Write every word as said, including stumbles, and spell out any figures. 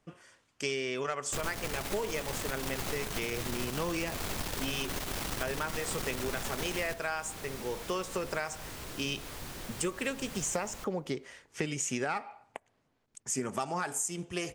que una persona que me apoya emocionalmente, que es mi novia, y además de eso tengo una familia detrás, tengo todo esto detrás, y yo creo que quizás como que felicidad, si nos vamos al simple